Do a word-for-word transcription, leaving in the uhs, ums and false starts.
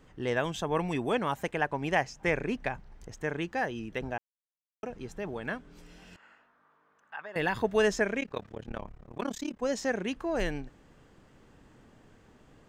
le da un sabor muy bueno, hace que la comida esté rica, esté rica y tenga sabor y esté buena. A ver, ¿el ajo puede ser rico? Pues no. Bueno, sí, puede ser rico en...